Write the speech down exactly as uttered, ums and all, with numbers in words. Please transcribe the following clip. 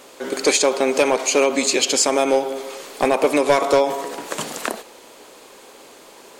Jakby ktoś chciał ten temat przerobić jeszcze samemu, a na pewno warto.